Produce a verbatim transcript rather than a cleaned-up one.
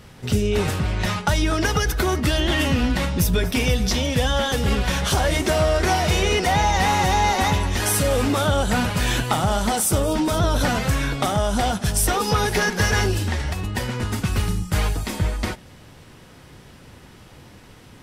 Ayo nabat ko gal misbagil jiran hay dora ine somaha aha somaha aha sama kadaran